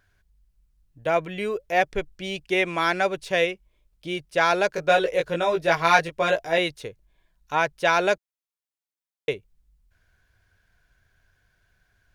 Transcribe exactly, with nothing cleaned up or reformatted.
WFP के मानब छै कि चालक दल एखनहुँ जहाज पर अछि आ चालक